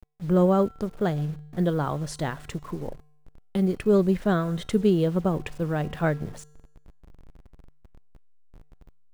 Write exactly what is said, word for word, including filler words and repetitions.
blow out the flame, and allow the staff to cool, and it will be found to be of about the right hardness.